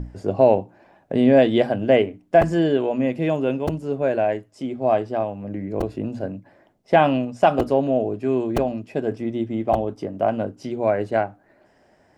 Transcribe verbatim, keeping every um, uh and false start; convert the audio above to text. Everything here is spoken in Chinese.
的时候，因为也很累，但是我们也可以用人工智慧来计划一下我们旅游行程。像上个周末我就用 ChatGPT 帮我简单的计划一下